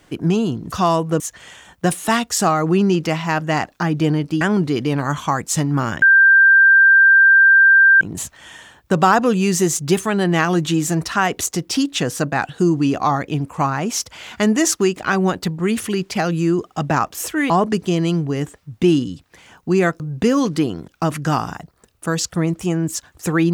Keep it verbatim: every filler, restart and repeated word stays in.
it means. Called the, the facts are we need to have that identity grounded in our hearts and minds. The Bible uses different analogies and types to teach us about who we are in Christ, and this week I want to briefly tell you about three, all beginning with B. We are building of God. First Corinthians three